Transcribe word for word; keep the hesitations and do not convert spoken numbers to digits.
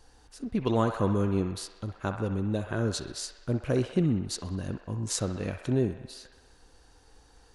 Some people like harmoniums and have them in their houses and play hymns on them on Sunday afternoons.